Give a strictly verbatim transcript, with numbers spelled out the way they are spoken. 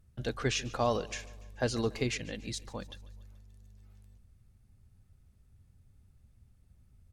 and a Christian college has a location in East Point.